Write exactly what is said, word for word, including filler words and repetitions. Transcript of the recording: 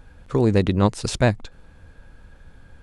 Truly they did not suspect.